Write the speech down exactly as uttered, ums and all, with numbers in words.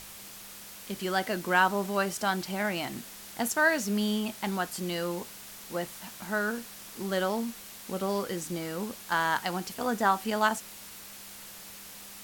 if you like a gravel-voiced Ontarian. As far as me and what's new with her, little, little is new. Uh, I went to Philadelphia last